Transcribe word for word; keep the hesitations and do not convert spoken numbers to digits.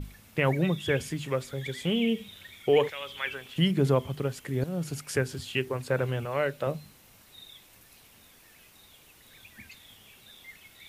Tem alguma que você assiste bastante assim? Ou aquelas mais antigas, ou a Patroa das Crianças, que você assistia quando você era menor e tal?